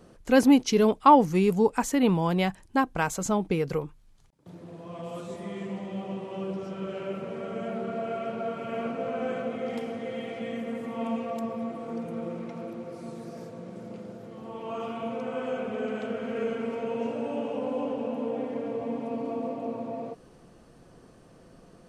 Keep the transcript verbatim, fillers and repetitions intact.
transmitiram ao vivo a cerimônia na Praça São Pedro.